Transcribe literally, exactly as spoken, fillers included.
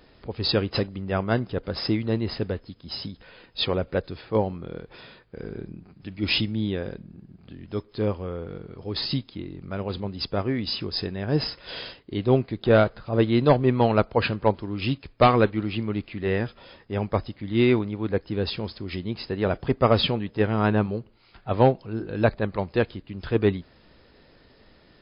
Professeur Itzhak Binderman, qui a passé une année sabbatique ici sur la plateforme euh, de biochimie euh, du docteur euh, Rossi, qui est malheureusement disparu ici au C N R S, et donc qui a travaillé énormément l'approche implantologique par la biologie moléculaire, et en particulier au niveau de l'activation ostéogénique, c'est-à-dire la préparation du terrain en amont, avant l'acte implantaire, qui est une très belle idée.